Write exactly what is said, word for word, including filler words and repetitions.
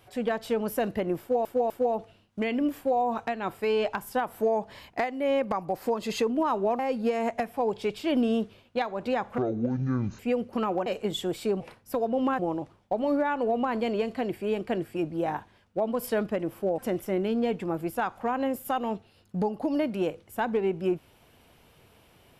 to judge mu sempeni four four four Mrenim for and afe asra for ene bambofo nhwehwemu a wo ye efa wo chechireni ya wode akra wonye fie nkuna wo enhwehwem so wo moma no wo hwa no wo ma anye ne yenka ne fie yenka ne fie bia wo mo sempeni for tenten ne nya adwuma visa akra ne nsa no bonkum ne de sa brebe bia